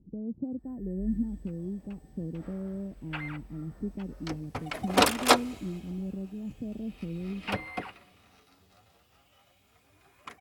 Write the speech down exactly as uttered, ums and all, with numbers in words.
de cerca, Ledesma se dedica sobre todo a, al azúcar y a la producción de petróleo, y en cambio Roque Acerro se dedica